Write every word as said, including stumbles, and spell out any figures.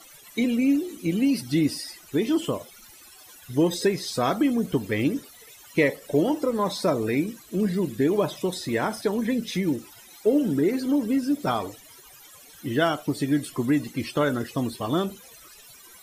e, li, e lhes disse, vejam só, vocês sabem muito bem que é contra nossa lei um judeu associar-se a um gentio, ou mesmo visitá-lo. Já conseguiu descobrir de que história nós estamos falando?